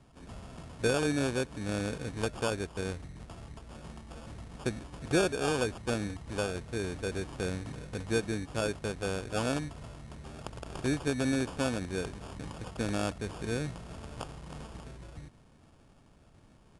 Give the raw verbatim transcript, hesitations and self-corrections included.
barely nervous and let's try this. Uh, it's a good early spring letter too, but it's uh, a good in type of uh, arm. These are the new summons that just came out this year.